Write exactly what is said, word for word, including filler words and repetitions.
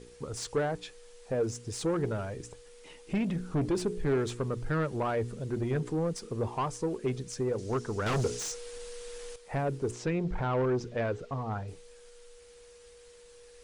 a scratch has disorganized. He who disappears from apparent life under the influence of the hostile agency at work around us had the same powers as I.